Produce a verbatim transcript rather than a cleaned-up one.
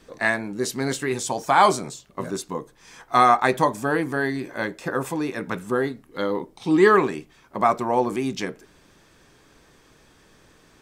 And this ministry has sold thousands of yeah. this book. Uh, I talk very, very uh, carefully, but very uh, clearly about the role of Egypt.